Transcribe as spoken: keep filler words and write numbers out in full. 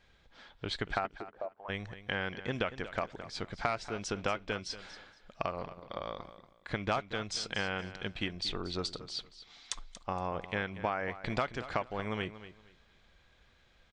There's capacitive coupling and inductive coupling. So capacitance, inductance, uh, uh, conductance, and impedance or resistance. Uh, and by conductive coupling, let me